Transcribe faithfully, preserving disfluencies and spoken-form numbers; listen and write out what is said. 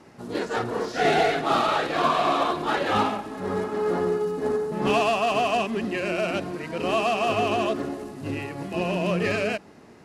Не сокрушимая моя. Нам нет преград ни в море.